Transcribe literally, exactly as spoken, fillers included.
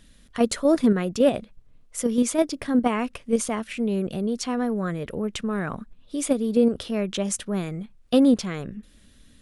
I told him I did, so he said to come back this afternoon anytime I wanted or tomorrow. He said he didn't care just when, anytime.